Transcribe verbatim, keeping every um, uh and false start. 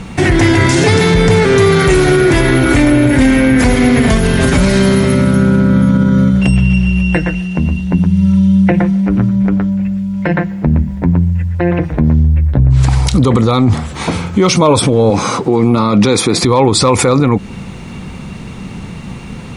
Dobar dan. Još malo smo na jazz festivalu u Saalfeldenu.